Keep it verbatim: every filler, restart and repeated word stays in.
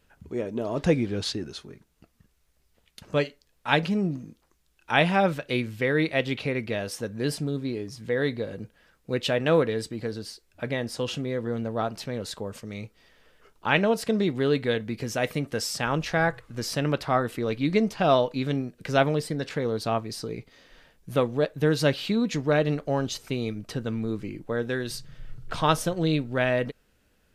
Yeah, no, I'll take you to go see it this week. But I can, I have a very educated guess that this movie is very good, which I know it is because it's, again, social media ruined the Rotten Tomatoes score for me. I know it's going to be really good because I think the soundtrack, the cinematography, like you can tell even, because I've only seen the trailers, obviously, the re- there's a huge red and orange theme to the movie where there's constantly red